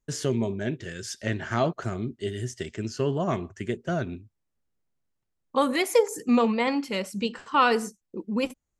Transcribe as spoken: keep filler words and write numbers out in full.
is so momentous, and how come it has taken so long to get done? Well, this is momentous because with